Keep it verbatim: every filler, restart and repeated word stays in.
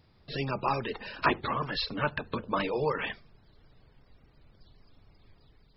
Thing about it, I promised not to put my oar in.